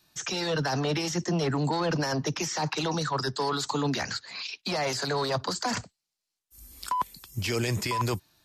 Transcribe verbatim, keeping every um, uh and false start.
que de verdad merece tener un gobernante que saque lo mejor de todos los colombianos. Y a eso le voy a apostar. Yo le entiendo